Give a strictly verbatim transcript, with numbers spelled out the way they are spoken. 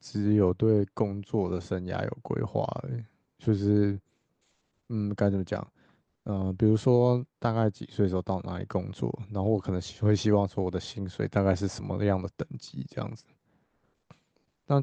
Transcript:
只有对工作的生涯有规划而已，就是嗯该怎么讲？呃，比如说大概几岁的时候到哪里工作，然后我可能会希望说我的薪水大概是什么样的等级这样子。那